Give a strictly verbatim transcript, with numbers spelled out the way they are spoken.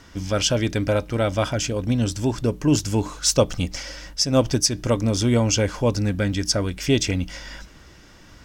W Warszawie temperatura waha się od minus dwóch do plus dwóch stopni. Synoptycy prognozują, że chłodny będzie cały kwiecień.